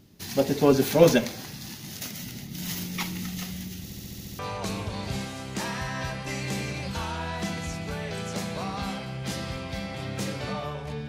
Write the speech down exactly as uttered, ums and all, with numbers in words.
but it was frozen.